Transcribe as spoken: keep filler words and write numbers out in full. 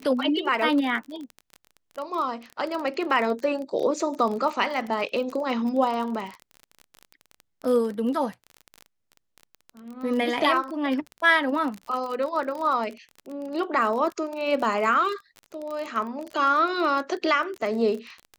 Tùng Mấy cái bài đầu, ca nhạc ấy. đúng rồi, ở nhưng mấy cái bài đầu tiên của Sơn Tùng có phải là bài Em của ngày hôm qua không bà? Ừ đúng rồi. À, Người này biết là em sao? của ngày hôm qua đúng không? Ờ đúng rồi, đúng rồi. Ừ, lúc đầu á tôi nghe bài đó tôi không có ờ, thích lắm, tại vì